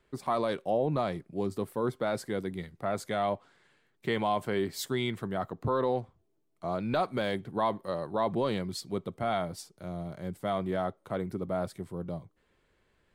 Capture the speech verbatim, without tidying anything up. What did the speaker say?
His highlight all night was the first basket of the game. Pascal came off a screen from Jakob Poeltl, uh, nutmegged Rob uh, Rob Williams with the pass, uh, and found Yak cutting to the basket for a dunk.